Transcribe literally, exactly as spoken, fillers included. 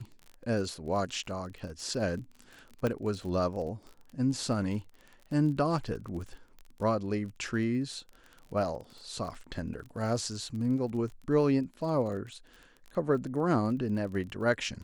as the watchdog had said, but it was level and sunny and dotted with broad-leaved trees, while soft tender grasses mingled with brilliant flowers covered the ground in every direction.